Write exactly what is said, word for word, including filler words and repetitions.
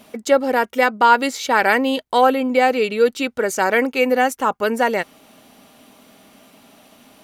राज्यभरांतल्या बावीस शारांनी all India रेडिओचीं प्रसारण केंद्रां स्थापन जाल्यांत.